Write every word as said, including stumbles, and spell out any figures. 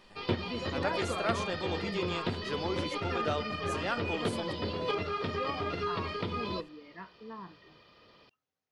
A také strašné bolo videnie, že Mojžiš povedal, zľakol som.